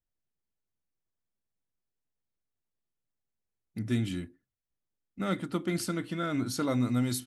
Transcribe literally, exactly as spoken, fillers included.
Entendi. Não, é que eu tô pensando aqui na, sei lá, na, na minha,